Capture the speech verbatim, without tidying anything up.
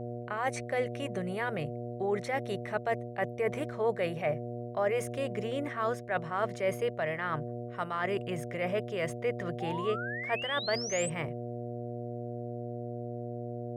आजकल की दुनिया में ऊर्जा की खपत अत्यधिक हो गई है और इसके ग्रीन हाउस प्रभाव जैसे परिणाम हमारे इस ग्रह के अस्तित्व के लिए खतरा बन गए हैं।